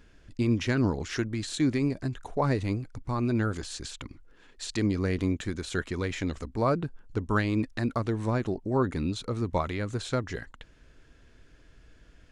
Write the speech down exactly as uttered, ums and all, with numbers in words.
in general should be soothing and quieting upon the nervous system, stimulating to the circulation of the blood, the brain, and other vital organs of the body of the subject.